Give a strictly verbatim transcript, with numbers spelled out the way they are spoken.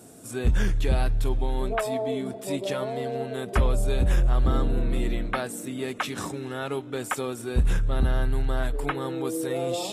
که حتی با آنتی بیوتیک هم میمونه تازه. هممون میریم بسی یکی خونه رو بسازه. من هنو محکومم واسه این